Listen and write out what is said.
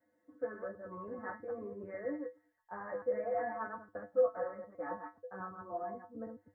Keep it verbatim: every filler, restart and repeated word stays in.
from listening. Happy New Year. Uh, today I have a special artist guest, um, Lauren